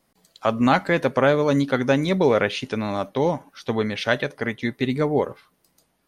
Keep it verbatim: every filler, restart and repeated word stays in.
Однако это правило никогда не было рассчитано на то, чтобы мешать открытию переговоров.